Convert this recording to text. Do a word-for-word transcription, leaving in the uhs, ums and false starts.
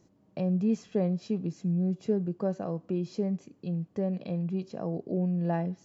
and this friendship is mutual because our patients in turn enrich our own lives